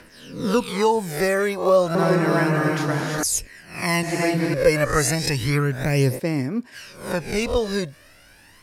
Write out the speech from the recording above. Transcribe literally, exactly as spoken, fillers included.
Look, you're very well known around the tracks, and you've even been a presenter here at Bay F M. For people who